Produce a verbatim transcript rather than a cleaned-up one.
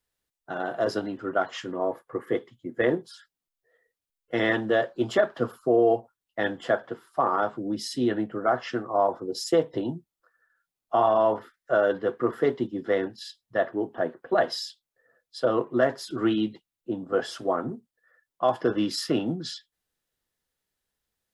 uh, as an introduction of prophetic events. And uh, in chapter four and chapter five, we see an introduction of the setting of uh, the prophetic events that will take place. So let's read in verse one. After these things,